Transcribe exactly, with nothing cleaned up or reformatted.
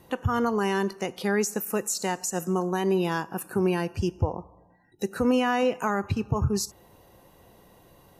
upon a land that carries the footsteps of millennia of Kumeyaay people. The Kumeyaay are a people whose